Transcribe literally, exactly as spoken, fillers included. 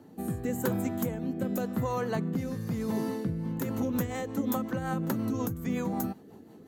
T'es sorti qu'aime, t'as pas de folle la guiou-piou. T'es promets tout ma plat pour toute vie.